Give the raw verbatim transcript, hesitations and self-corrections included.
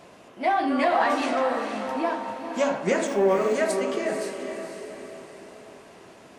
No, no, I mean, yeah. Yeah, yes, Gerardo, yes, they can't.